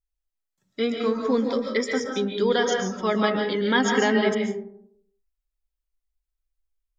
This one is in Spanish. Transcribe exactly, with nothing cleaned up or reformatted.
En conjunto, estas pinturas conforman el más grande